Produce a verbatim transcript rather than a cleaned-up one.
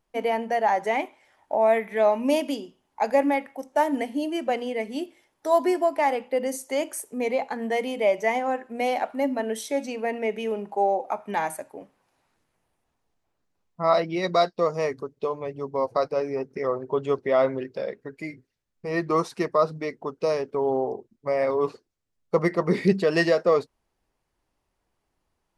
मेरे अंदर आ जाएं, और मे बी अगर मैं कुत्ता नहीं भी बनी रही तो भी वो कैरेक्टरिस्टिक्स मेरे अंदर ही रह जाएं और मैं अपने मनुष्य जीवन में भी उनको अपना सकूं। हाँ, ये बात तो है। कुत्तों में जो वफादारी रहती है, उनको जो प्यार मिलता है, क्योंकि मेरे दोस्त के पास भी एक कुत्ता है, तो मैं उस कभी कभी चले जाता हूँ